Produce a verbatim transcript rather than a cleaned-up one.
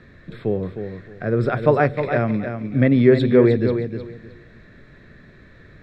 For uh, there was, I felt like um, many years ago we had this